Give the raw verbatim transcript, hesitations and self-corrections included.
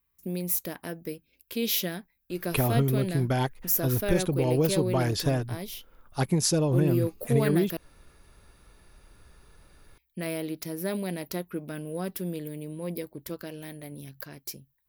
Westminster Abbey, kisha ikafuatwa na back as the pistol ball whistled by his head. I can settle him. And he reached... na yalitazamwa na takriban watu milioni moja kutoka London ya kati.